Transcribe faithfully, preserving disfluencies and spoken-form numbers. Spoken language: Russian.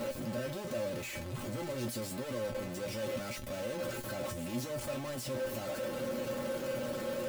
Дорогие товарищи, вы можете здорово поддержать наш проект как в видеоформате, так и